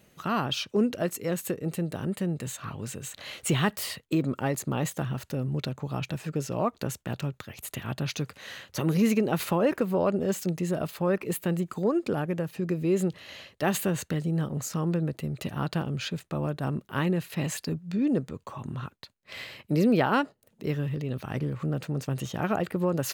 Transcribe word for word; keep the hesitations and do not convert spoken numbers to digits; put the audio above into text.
Braasch und als erste Intendantin des Hauses. Sie hat eben als meisterhafte Mutter Courage dafür gesorgt, dass Bertolt Brechts Theaterstück zu einem riesigen Erfolg geworden ist. Und dieser Erfolg ist dann die Grundlage dafür gewesen, dass das Berliner Ensemble mit dem Theater am Schiffbauerdamm eine feste Bühne bekommen hat. In diesem Jahr wäre Helene Weigel hundertfünfundzwanzig Jahre alt geworden. Das